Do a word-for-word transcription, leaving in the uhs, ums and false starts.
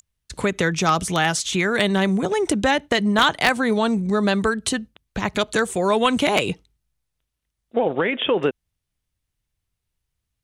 quit their jobs last year, and I'm willing to bet that not everyone remembered to pack up their four oh one k. Well, Rachel, the